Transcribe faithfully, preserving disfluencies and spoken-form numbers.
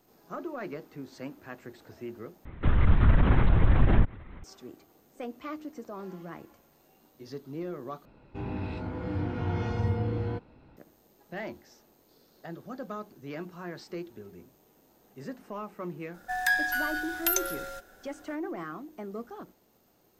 How do I get to Saint Patrick's Cathedral? Street. Saint Patrick's is on the right. Is it near Rock... Thanks. And what about the Empire State Building? Is it far from here? It's right behind you. Just turn around and look up.